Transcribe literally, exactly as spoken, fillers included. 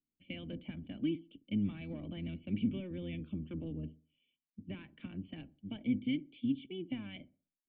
failed attempt, at least in my world. I know some people are really uncomfortable with that concept, but it did teach me that